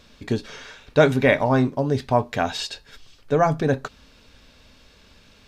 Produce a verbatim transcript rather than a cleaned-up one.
Because don't forget, I'm on this podcast, there have been a